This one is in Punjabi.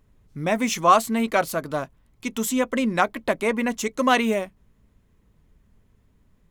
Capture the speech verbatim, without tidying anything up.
ਮੈਂ ਵਿਸ਼ਵਾਸ ਨਹੀਂ ਕਰ ਸਕਦਾ ਕਿ ਤੁਸੀਂ ਆਪਣੀ ਨੱਕ ਢੱਕੇ ਬਿਨਾਂ ਛਿੱਕ ਮਾਰੀ ਹੈ।